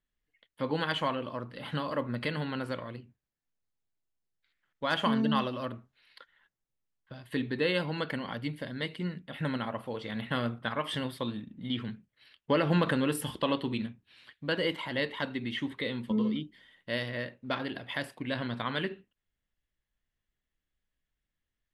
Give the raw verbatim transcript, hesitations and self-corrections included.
فجم عاشوا على الارض، احنا اقرب مكان هم نزلوا عليه وعاشوا عندنا على امم. الارض. ففي البدايه هم كانوا قاعدين في اماكن احنا ما نعرفهاش، يعني احنا ما بنعرفش نوصل ليهم، ولا هم كانوا لسه اختلطوا بينا. بدات حالات حد بيشوف كائن امم. فضائي. آه بعد الابحاث كلها ما اتعملت،